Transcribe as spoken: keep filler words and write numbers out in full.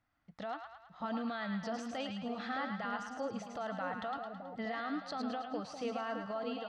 र हनुमान जस्तै उहाँ दासको स्तरबाट रामचन्द्रको सेवा गरि